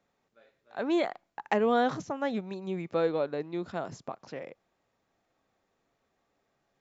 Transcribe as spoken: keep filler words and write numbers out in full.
I mean I don't know cause sometime you meet new people you got the new kind of sparks right